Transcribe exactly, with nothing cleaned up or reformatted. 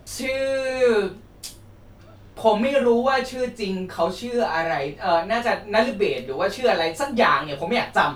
ชื่อผมไม่รู้ว่าชื่อจริงเขาชื่ออะไรเออน่าจะนฤเบศหรือว่าชื่ออะไรสักอย่างเนี่ยผมไม่อยากจ